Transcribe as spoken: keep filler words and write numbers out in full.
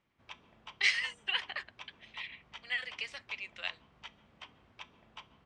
Una riqueza espiritual.